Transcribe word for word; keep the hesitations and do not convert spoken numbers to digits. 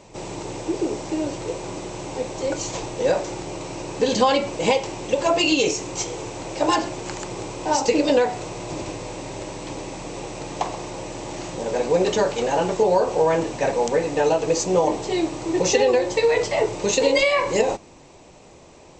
Ooh, feels good. Like this? Yep. Little tiny head. Look how big he is. Come on. Oh, stick him in there. Now I've got to go in the turkey, not on the floor, or I've got to go right in there. Not allowed to miss none. Two. Push two, it in there. Two and two. Push it in. In there. Yeah.